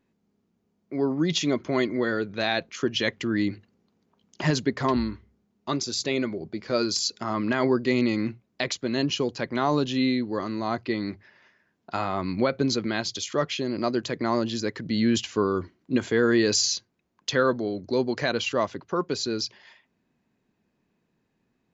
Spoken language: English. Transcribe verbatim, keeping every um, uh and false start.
we're reaching a point where that trajectory has become unsustainable because um, now we're gaining exponential technology. We're unlocking um, weapons of mass destruction and other technologies that could be used for nefarious, terrible, global catastrophic purposes.